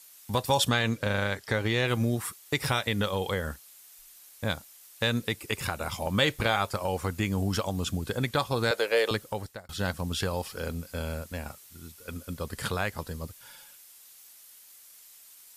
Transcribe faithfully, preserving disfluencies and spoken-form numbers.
wat was mijn uh, carrière move? Ik ga in de O R. Ja. En ik, ik ga daar gewoon mee praten over dingen, hoe ze anders moeten. En ik dacht dat we redelijk overtuigd zijn van mezelf. En, uh, nou ja, en, en dat ik gelijk had in wat.